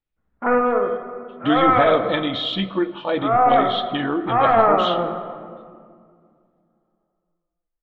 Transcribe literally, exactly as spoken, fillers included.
Do you have any secret hiding place here in the house?